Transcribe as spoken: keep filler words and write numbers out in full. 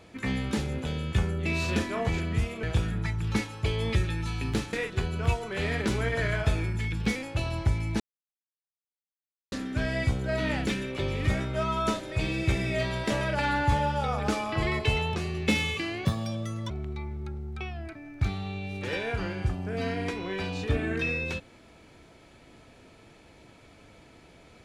He said, don't you be me. Said you know me anywhere. Think that you know me at all. Everything we cherish.